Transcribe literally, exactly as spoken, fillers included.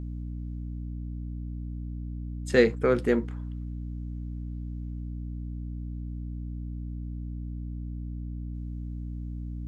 Sí, todo el tiempo.